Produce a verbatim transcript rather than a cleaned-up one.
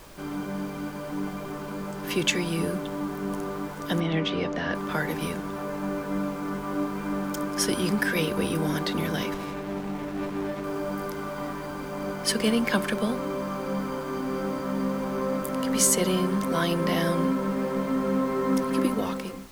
future you and the energy of that part of you, so that you can create what you want in your life. So getting comfortable. You could be sitting, lying down. You could be walking.